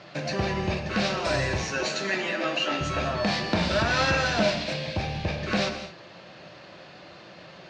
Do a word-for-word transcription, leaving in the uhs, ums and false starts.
Too many cries, there's too many emotions. Oh. Ah!